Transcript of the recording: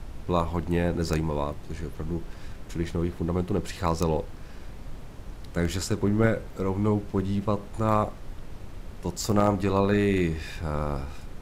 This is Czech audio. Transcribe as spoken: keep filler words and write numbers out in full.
byla hodně nezajímavá, protože opravdu příliš nových fundamentů nepřicházelo. Takže se pojďme rovnou podívat na to, co nám dělali